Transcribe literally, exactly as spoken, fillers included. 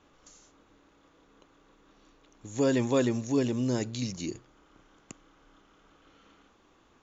валим валим валим на гильдия